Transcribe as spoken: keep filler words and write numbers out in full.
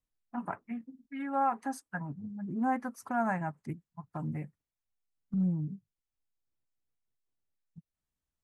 なんか、エビは確かに意外と作らないなって思ったんで、うん。